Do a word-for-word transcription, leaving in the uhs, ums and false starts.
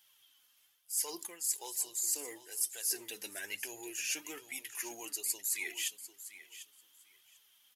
Sulkers also served as president of the Manitoba Sugar Beet Growers Association.